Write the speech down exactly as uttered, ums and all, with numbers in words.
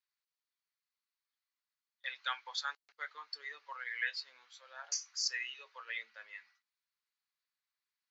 El camposanto fue construido por la iglesia en un solar cedido por el ayuntamiento.